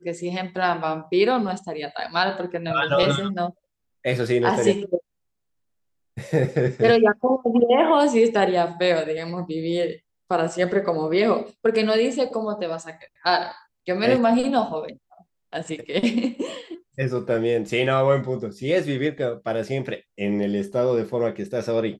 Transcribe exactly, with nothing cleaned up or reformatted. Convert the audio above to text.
que si es en plan vampiro no estaría tan mal porque no Ah, no, no, envejeces, ¿no? eso sí, no estaría. Así que, pero ya como viejo sí estaría feo, digamos, vivir para siempre como viejo, porque no dice cómo te vas a quedar. Yo me lo Es- imagino joven, así que Eso también, sí, no, buen punto. Si es vivir ca- para siempre en el estado de forma que estás ahora y